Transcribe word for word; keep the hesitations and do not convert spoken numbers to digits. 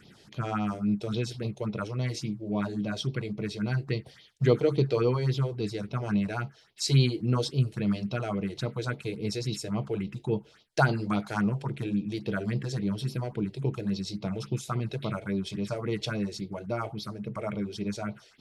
Ah, entonces encontrás una desigualdad súper impresionante. Yo creo que todo eso, de cierta manera, sí nos incrementa la brecha, pues a que ese sistema político tan bacano, porque literalmente sería un sistema político que necesitamos justamente para reducir esa brecha de desigualdad, justamente para reducir esa